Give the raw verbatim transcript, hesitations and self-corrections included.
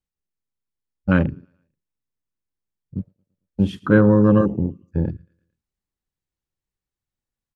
はい。実家山だなと思って。